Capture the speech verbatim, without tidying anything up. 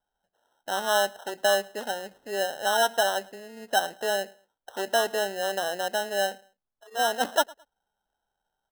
然后土豆是红色，然后要本来就是想做土豆炖牛奶的，但是没有那